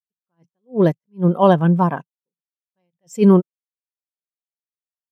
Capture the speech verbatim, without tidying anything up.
Kai sä luulet minun olevan varattu, että sinun